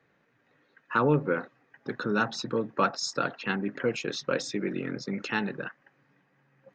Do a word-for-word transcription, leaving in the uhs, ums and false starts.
However, the collapsible buttstock can be purchased by civilians in Canada.